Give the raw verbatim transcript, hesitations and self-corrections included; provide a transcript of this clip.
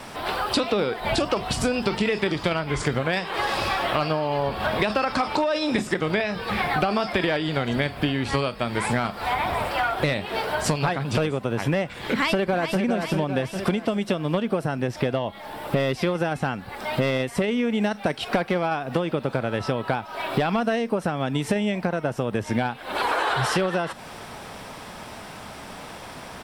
ちょっとちょっとプツンと切れてる人なんですけどね、あのやたら格好はいいんですけどね、黙ってりゃいいのにねっていう人だったんですが、ええ、そんな感じです、はい、ということですね、はい、それから次の質問です、はい、国富町ののりこさんですけど、えー、塩沢さん、えー、声優になったきっかけはどういうことからでしょうか。山田栄子さんはにせんえんからだそうですが、塩沢さん